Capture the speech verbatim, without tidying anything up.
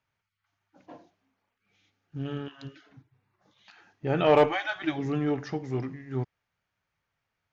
Hmm. Yani arabayla bile uzun yol çok zor.